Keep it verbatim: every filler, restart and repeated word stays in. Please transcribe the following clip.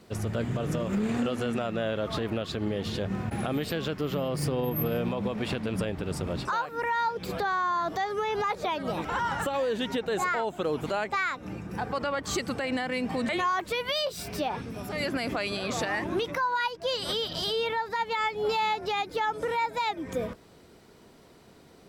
Jest to tak bardzo rozeznane raczej w naszym mieście. A myślę, że dużo osób mogłoby się tym zainteresować. Offroad to, to jest moje marzenie. Całe życie to jest tak. Offroad, tak? Tak. A podoba Ci się tutaj na rynku? No oczywiście. Co jest najfajniejsze? Mikołajki i, i rozdawanie dzieciom prezenty.